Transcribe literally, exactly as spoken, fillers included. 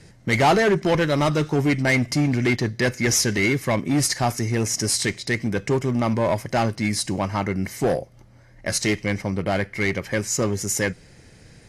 Meghalaya reported another COVID nineteen related death yesterday from East Khasi Hills district, taking the total number of fatalities to one hundred four. A statement from the Directorate of Health Services said